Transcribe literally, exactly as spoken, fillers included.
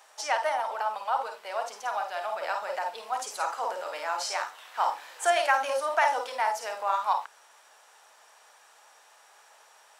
是啊，等下有人问我问题，我真正完全拢袂晓回答，因为我一绝口就袂晓写，吼。所以工程师拜托紧来找我吼。